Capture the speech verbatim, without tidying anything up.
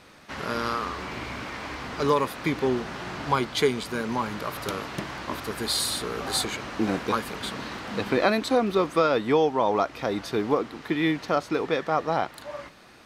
uh, a lot of people might change their mind after after this uh, decision. Yeah, I think so. Definitely. And in terms of uh, your role at K two, what could you tell us a little bit about that?